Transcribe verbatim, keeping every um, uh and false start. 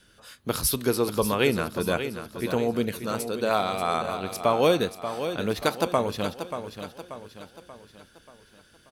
בחסות גזוז במרינה, אתה יודע, פתאום רובי נכנס, אתה יודע, הרצפה רועדת, אני לא אשכח את הפעם ראשונה.